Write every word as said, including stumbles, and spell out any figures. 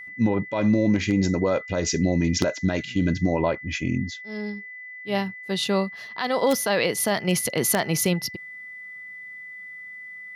more by more machines in the workplace, it more means let's make humans more like machines. Mm, yeah, for sure. And also, it certainly it certainly seemed to be